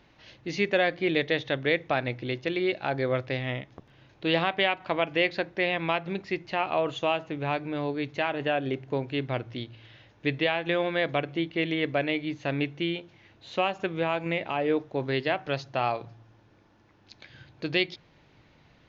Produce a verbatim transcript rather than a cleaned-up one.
इसी तरह की लेटेस्ट अपडेट पाने के लिए चलिए आगे बढ़ते हैं। तो यहाँ पे आप खबर देख सकते हैं, माध्यमिक शिक्षा और स्वास्थ्य विभाग में होगी चार हज़ार लिपिकों की भर्ती। विद्यालयों में भर्ती के लिए बनेगी समिति, स्वास्थ्य विभाग ने आयोग को भेजा प्रस्ताव। तो देखिए